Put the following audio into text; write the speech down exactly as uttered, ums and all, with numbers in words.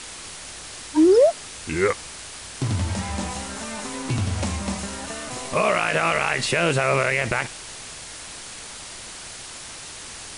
Yeah. All right, all right. Show's over. Get back.